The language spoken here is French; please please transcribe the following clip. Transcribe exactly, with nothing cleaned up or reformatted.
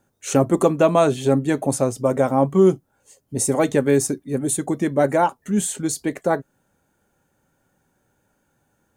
Je suis un peu comme Damas, j'aime bien quand ça se bagarre un peu, mais c'est vrai qu'il y avait ce, il y avait ce côté bagarre plus le spectacle.